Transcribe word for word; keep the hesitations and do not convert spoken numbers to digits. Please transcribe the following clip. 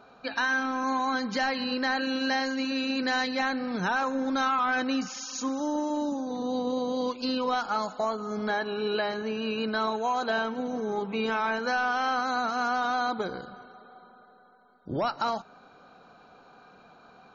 أنجينا الذين ينهون عن السوء وأخذنا الذين ظلموا بعذاب وأخذنا